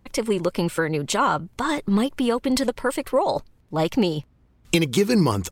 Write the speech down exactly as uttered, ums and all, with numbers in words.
actively looking for a new job, but might be open to the perfect role, like me. In a given month,